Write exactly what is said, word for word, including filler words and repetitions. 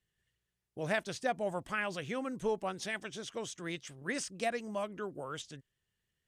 will have to step over piles of human poop on San Francisco streets, risk getting mugged or worse,